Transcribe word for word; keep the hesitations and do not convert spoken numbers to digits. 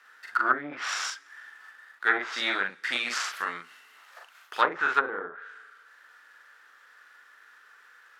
Grace. Grace to you and peace from places that are